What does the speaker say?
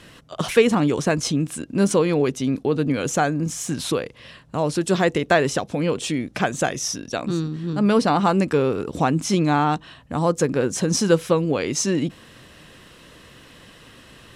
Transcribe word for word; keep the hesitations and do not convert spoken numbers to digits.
非常友善亲子。那时候因为我已经我的女儿三四岁，然后所以就还得带着小朋友去看赛事这样子。嗯嗯、那没有想到他那个环境啊，然后整个城市的氛围是一